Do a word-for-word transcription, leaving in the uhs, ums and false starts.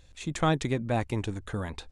She tried to get back into the current.